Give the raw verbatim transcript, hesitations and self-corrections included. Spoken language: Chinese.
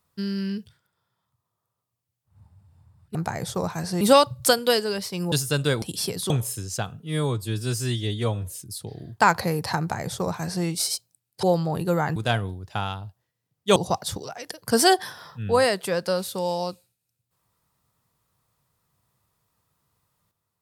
嗯，坦白说，还是你说针对这个新闻，就是针对体协助用词上，因为我觉得这是一个用词错误。大可以坦白说，还是或某一个软吴淡如他又画出来的。可是我也觉得说。嗯